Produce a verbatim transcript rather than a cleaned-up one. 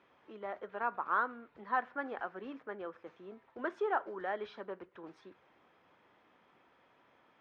إلى إضراب عام نهار ثمانية أفريل ثمانية وثلاثين ومسيرة أولى للشباب التونسي.